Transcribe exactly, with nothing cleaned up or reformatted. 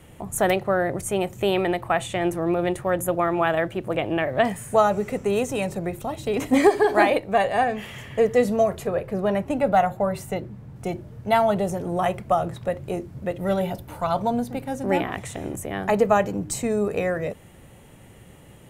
So I think we're, we're seeing a theme in the questions. We're moving towards the warm weather, people getting nervous. Well, we could, the easy answer would be flesh eat, right? But um, there, there's more to it, because when I think about a horse that, that not only doesn't like bugs, but it but really has problems because of them. Reactions, yeah. I divide it in two areas.